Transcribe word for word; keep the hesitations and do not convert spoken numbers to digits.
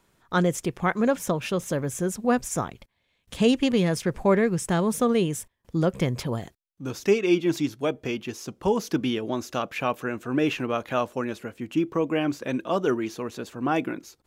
on its Department of Social Services website. K P B S reporter Gustavo Solis looked into it. The state agency's webpage is supposed to be a one-stop shop for information about California's refugee programs and other resources for migrants.